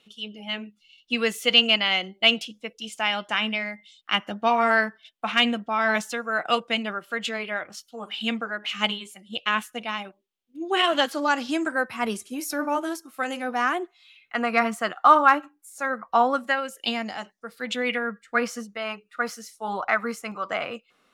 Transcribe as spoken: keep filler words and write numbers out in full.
came to him. He was sitting in a nineteen fifties style diner at the bar. Behind the bar, a server opened a refrigerator. It was full of hamburger patties. And he asked the guy, wow, that's a lot of hamburger patties. Can you serve all those before they go bad? And the guy said, oh, I serve all of those and a refrigerator twice as big, twice as full every single day.